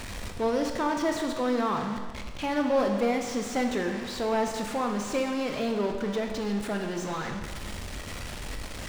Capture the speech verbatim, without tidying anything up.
While this contest was going on, Hannibal advanced his center so as to form a salient angle projecting in front of his line.